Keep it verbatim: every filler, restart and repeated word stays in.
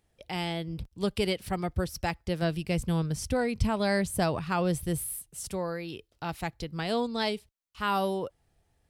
and look at it from a perspective of, you guys know I'm a storyteller, so how has this story affected my own life? How